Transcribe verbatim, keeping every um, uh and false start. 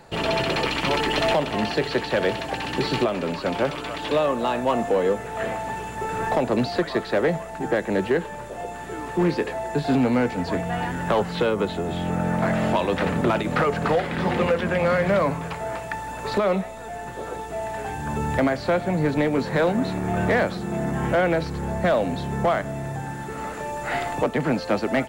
Quantum, six six heavy. This is London Centre. Sloan, line one for you. Quantum, six six heavy. Be back in a jiff. Who is it? This is an emergency. Health Services. I followed the bloody protocol. Told them everything I know. Sloan. Am I certain his name was Helms? Yes. Ernest Helms. Why? What difference does it make?